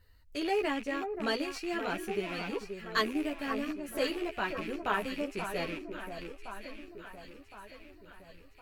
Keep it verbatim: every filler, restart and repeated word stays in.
Ilaiyaraaja Malaysia Vasudevaiah అన్ని రకాల శైలుల పాటలు పాడేలా చేశారు.